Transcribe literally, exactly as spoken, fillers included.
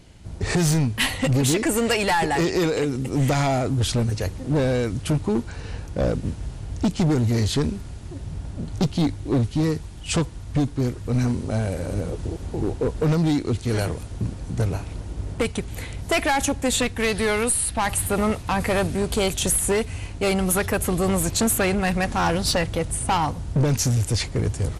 hızın gibi ışık hızında ilerler. Daha güçlenecek. Çünkü iki bölge için iki ülke çok büyük bir önem, önemli ülkelerdirler. Peki. Tekrar çok teşekkür ediyoruz. Pakistan'ın Ankara Büyükelçisi yayınımıza katıldığınız için Sayın Mehmet Harun Şevket. Sağ olun. Ben size teşekkür ediyorum.